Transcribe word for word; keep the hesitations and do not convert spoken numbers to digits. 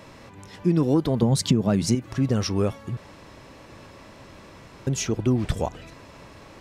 Une redondance qui aura usé plus d'un joueur sur deux ou trois.